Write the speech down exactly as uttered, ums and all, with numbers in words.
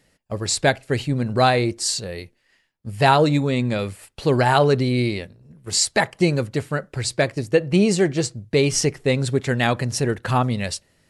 a respect for human rights, a valuing of plurality and respecting of different perspectives, that these are just basic things which are now considered communist.